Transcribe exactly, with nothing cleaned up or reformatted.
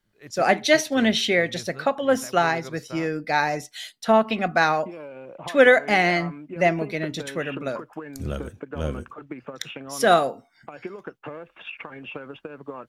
So I just want to share just a couple of slides with you guys talking about Twitter, and then we'll get into Twitter Blue. Love it. Love it. So if you look at Perth's train service, they've got